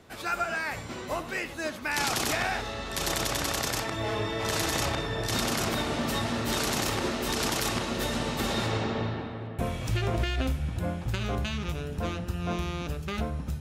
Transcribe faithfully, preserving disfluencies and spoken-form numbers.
Some of that on business mouth, yeah?